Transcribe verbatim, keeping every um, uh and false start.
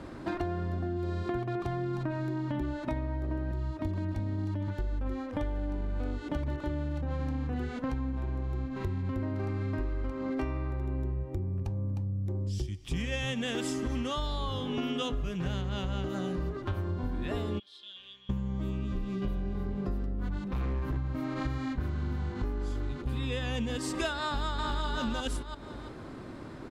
Si tienes un hondo penal, piensa en mí. Si tienes ganas